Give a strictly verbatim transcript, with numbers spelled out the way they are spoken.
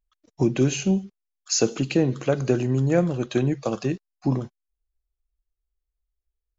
Au-dessous s'appliquait une plaque d'aluminium retenue par des boulons.